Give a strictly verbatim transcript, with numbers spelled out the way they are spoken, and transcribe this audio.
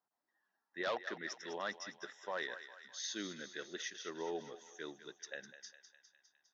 The alchemist lighted the fire, and soon a delicious aroma filled the tent.